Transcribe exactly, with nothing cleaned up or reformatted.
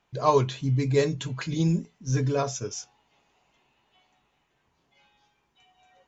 out, he began to clean the glasses.